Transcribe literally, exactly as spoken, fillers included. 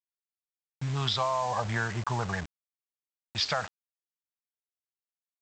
You lose all of your equilibrium. You start